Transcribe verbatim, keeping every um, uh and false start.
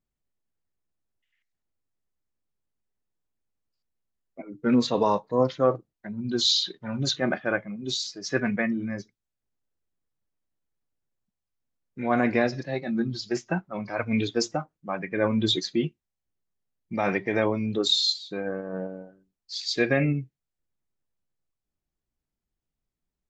ألفين وسبعتاشر كان ويندوز كان ويندوز كام اخرها؟ كان ويندوز سبعة باين اللي نازل. وانا الجهاز بتاعي كان ويندوز فيستا، لو انت عارف ويندوز فيستا، بعد كده ويندوز اكس بي، بعد كده ويندوز آه، سبعة.